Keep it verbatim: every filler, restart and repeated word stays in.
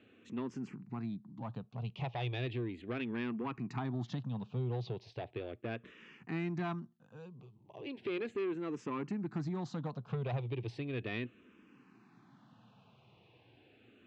nonsense, bloody like a bloody cafe manager. He's running around, wiping tables, checking on the food, all sorts of stuff there like that. And um, uh, in fairness, there is another side to him because he also got the crew to have a bit of a sing and a dance.